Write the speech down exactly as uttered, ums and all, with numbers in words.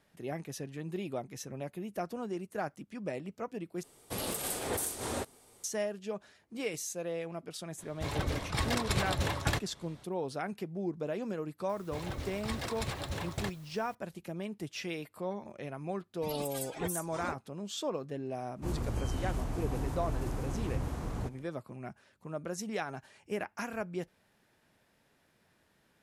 Anche Sergio Endrigo, anche se non è accreditato, uno dei ritratti più belli proprio di questo Sergio, di essere una persona estremamente taciturna, anche scontrosa, anche burbera. Io me lo ricordo a un tempo in cui già praticamente cieco era molto innamorato non solo della musica brasiliana ma pure delle donne del Brasile, conviveva con una, con una brasiliana, era arrabbiato